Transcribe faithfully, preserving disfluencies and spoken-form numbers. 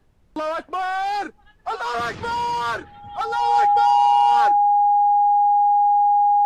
الله أكبر الله أكبر الله أكبر